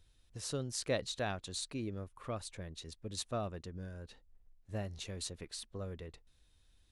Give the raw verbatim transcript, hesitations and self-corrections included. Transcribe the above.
The son sketched out a scheme of cross trenches, but his father demurred. Then Joseph exploded.